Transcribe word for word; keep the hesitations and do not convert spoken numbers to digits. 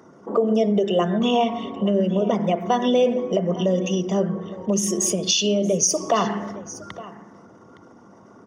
Công nhân được lắng nghe, nơi mỗi bản nhạc vang lên là một lời thì thầm, một sự sẻ chia đầy xúc cảm.